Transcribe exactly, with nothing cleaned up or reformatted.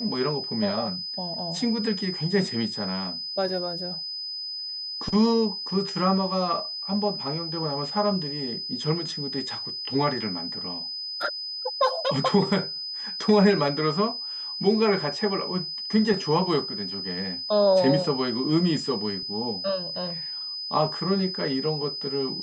뭐 이런 거 어, 어, 보면 어, 어. 친구들끼리 굉장히 재밌잖아. 맞아, 맞아. 그, 그 드라마가 한번 방영되고 나면 사람들이, 이 젊은 친구들이 자꾸 동아리를 만들어. 어, 동아, 동아리를 만들어서 뭔가를 같이 해보려고. 어, 굉장히 좋아 보였거든, 저게. 어, 재밌어 어, 보이고, 의미 있어 보이고. 어, 어. 아, 그러니까 이런 것들을